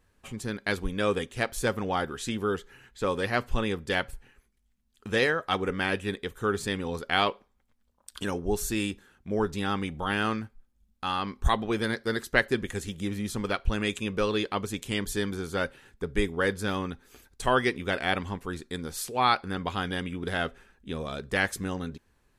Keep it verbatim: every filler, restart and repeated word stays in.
Washington, as we know, they kept seven wide receivers, so they have plenty of depth there. I would imagine if Curtis Samuel is out, you know, we'll see more Dyami Brown um, probably than than expected because he gives you some of that playmaking ability. Obviously, Cam Sims is uh, the big red zone target. You've got Adam Humphries in the slot, and then behind them you would have, you know, uh, Dax Milne and